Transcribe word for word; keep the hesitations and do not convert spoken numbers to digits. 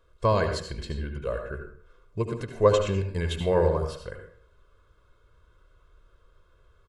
Thides, continued the doctor. Look at the question in its moral aspect.